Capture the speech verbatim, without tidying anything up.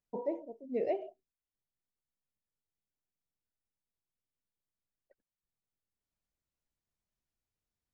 một ít một rưỡi.